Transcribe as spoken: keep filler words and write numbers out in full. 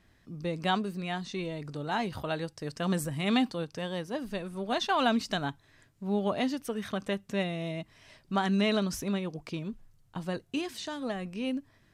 גם בבנייה שהיא גדולה, היא יכולה להיות יותר מזהמת או יותר זה, והוא רואה שהעולם השתנה. והוא רואה שצריך לתת מענה לנושאים הירוקים, אבל אי אפשר להגיד